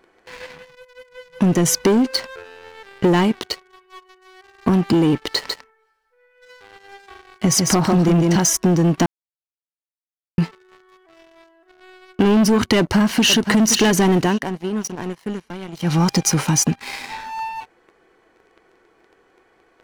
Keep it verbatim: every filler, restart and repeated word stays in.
Und das Bild bleibt und lebt. Es, es pochen den tastenden Dank. Nun sucht der paphische Künstler seinen Dank an Venus in eine Fülle feierlicher Worte zu fassen.